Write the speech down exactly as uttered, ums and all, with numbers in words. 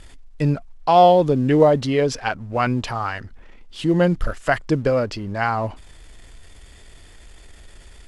in all the new ideas at one time. Human perfectibility now.